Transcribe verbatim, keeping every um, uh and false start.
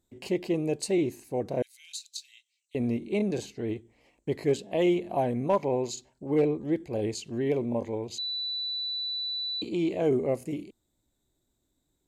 a kick in the teeth for diversity in the industry because A I models will replace real models. C E O of the